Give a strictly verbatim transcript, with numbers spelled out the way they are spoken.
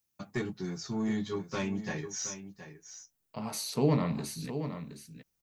ってるという、そういう状態みたいです。あ、そうなんですね。そうなんですね。